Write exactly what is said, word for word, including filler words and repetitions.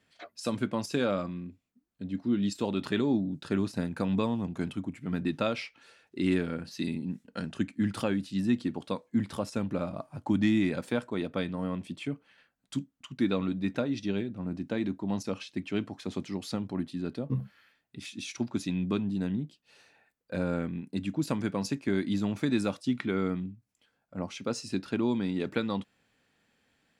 Ça me fait penser à, mmh, du coup, l'histoire de Trello où Trello, c'est un Kanban, donc un truc où tu peux mettre des tâches et heu, c'est une un truc ultra utilisé qui est pourtant ultra simple à à coder et à faire, quoi. Il y a pas énormément de features. Tout tout est dans le détail, je dirais, dans le détail de comment c'est architecturé pour que ça soit toujours simple pour l'utilisateur Mmh. et je je trouve que c'est une bonne dynamique. Hem et du coup, ça me fait penser qu'ils ont fait des articles, hem, alors je sais pas si c'est Trello, mais il y a plein d'entre